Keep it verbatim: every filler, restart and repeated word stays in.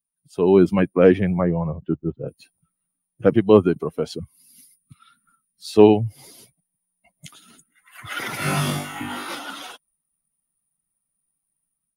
So it's my pleasure and my honor to do that. Happy birthday, Professor. So,